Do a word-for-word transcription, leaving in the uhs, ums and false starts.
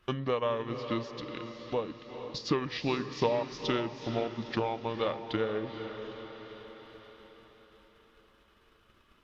And that I was just, like, socially exhausted from all the drama that day.